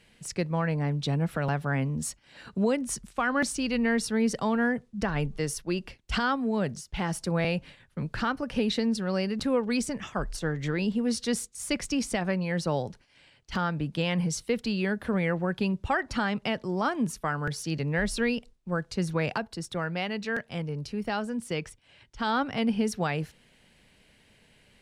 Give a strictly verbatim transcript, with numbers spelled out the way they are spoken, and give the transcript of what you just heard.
Good morning. I'm Jennifer Leverins. Woods Farmer Seed and Nurseries owner died this week. Tom Woods passed away from complications related to a recent heart surgery. He was just sixty-seven years old. Tom began his fifty-year career working part-time at Lund's Farmer Seed and Nursery, worked his way up to store manager, and in two thousand six, Tom and his wife